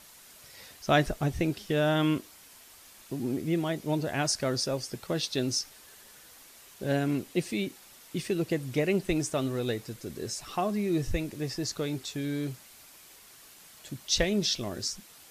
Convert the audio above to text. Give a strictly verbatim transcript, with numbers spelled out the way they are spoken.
So I, th I think um, we might want to ask ourselves the questions. Um, if we, if you look at getting things done related to this, how do you think this is going to to change, Lars?